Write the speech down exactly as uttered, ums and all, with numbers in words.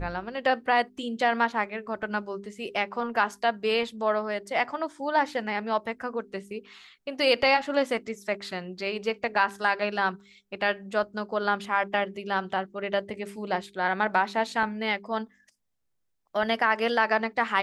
গেলাম, মানে এটা প্রায় তিন চার মাস আগের ঘটনা বলতেছি। এখন গাছটা বেশ বড় হয়েছে, এখনো ফুল আসে নাই, আমি অপেক্ষা করতেছি। কিন্তু এটাই আসলে স্যাটিসফ্যাকশন, যে এই যে একটা গাছ লাগাইলাম, এটার যত্ন করলাম, সার টার দিলাম, তারপর এটা থেকে ফুল আসলো। আর আমার বাসার সামনে এখন অনেক আগের লাগানো একটা